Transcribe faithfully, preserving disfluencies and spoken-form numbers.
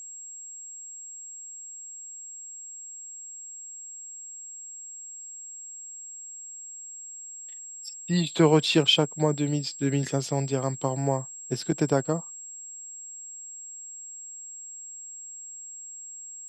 Si je te retire chaque mois deux mille, deux mille cinq cents dirhams par mois, est-ce que tu es d'accord?